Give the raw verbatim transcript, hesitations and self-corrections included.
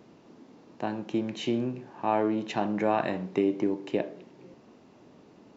Tan Kim Ching Harichandra and Tay Teow Kiat